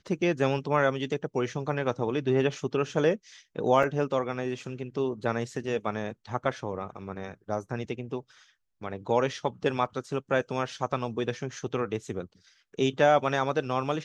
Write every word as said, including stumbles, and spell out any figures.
থেকে, যেমন তোমার আমি যদি একটা পরিসংখ্যানের কথা বলি, দুই হাজার সতেরো সালে ওয়ার্ল্ড হেলথ অর্গানাইজেশন কিন্তু জানাইছে যে মানে ঢাকা শহর আ, মানে রাজধানীতে কিন্তু মানে গড়ে শব্দের মাত্রা ছিল প্রায় তোমার সাতানব্বই দশমিক সতেরো ডেসিবেল। এইটা মানে আমাদের নর্মালি